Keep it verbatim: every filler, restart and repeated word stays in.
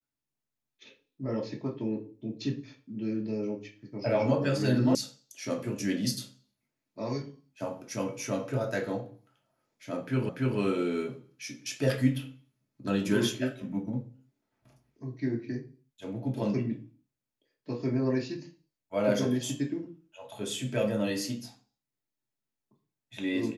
Bah alors, c'est quoi ton, ton type de d'agent que tu préfères jouer? Alors moi, Genre euh, personnellement, mid? je suis un pur duelliste. Ah ouais? Je suis un, je suis un- je suis un pur attaquant. Je suis un pur, pur euh, je, je percute. Dans les duels, je Ok, percute beaucoup. ok, ok. J'aime beaucoup prendre T'entraînes des... bi- t'entraînes bien dans les sites? Voilà, T'entraînes j'entre les sites et tout? j'entre super bien dans les sites. Je les, Ok,